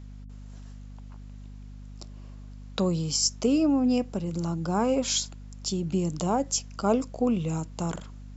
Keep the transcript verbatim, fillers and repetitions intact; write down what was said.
то есть ты мне предлагаешь тебе дать калькулятор